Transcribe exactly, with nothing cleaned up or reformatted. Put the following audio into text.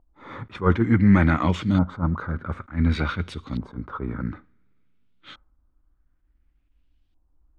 Ich wollte üben, meine Aufmerksamkeit auf eine Sache zu konzentrieren.